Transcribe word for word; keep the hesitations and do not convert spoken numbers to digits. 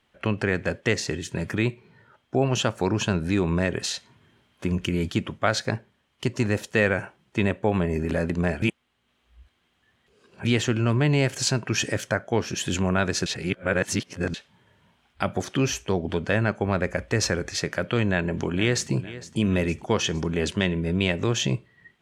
των τριάντα τέσσερις νεκροί, που όμως αφορούσαν δύο μέρες, την Κυριακή του Πάσχα και τη Δευτέρα, την επόμενη δηλαδή μέρα. Διασωληνωμένοι έφτασαν τους επτακόσιους στις μονάδες παρατσίχητας. Από αυτούς το ογδόντα ένα κόμμα δεκατέσσερα τοις εκατό είναι ανεμβολίαστοι ή μερικώς εμβολιασμένοι με μία δόση